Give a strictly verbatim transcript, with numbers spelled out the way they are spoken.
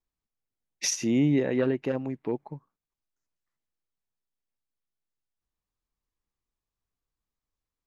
Sí, ya, ya le queda muy poco.